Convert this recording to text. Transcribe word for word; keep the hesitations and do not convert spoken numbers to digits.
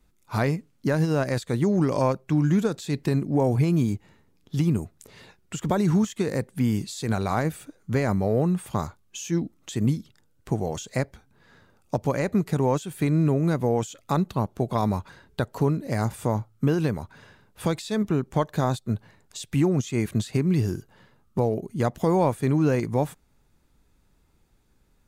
Hej, jeg hedder Asger Juhl, og du lytter til Den Uafhængige lige nu. Du skal bare lige huske, at vi sender live hver morgen fra syv til ni på vores app. Og på appen kan du også finde nogle af vores andre programmer, der kun er for medlemmer. For eksempel podcasten Spionchefens Hemmelighed, hvor jeg prøver at finde ud af, hvor